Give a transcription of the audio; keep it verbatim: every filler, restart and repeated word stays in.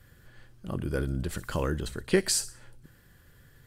I'll do that in a different color just for kicks.